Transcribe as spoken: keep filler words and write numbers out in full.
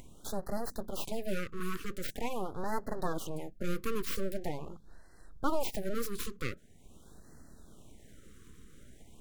що українські брошливі марафети строю має продовження, про яке не всім відомо. Повністю воно звучить так.